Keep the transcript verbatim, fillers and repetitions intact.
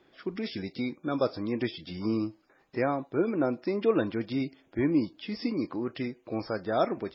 수두실리지 넘버 전년도시지 대한 범nan 땡조 런조지 범이 취신이 고티 공사자로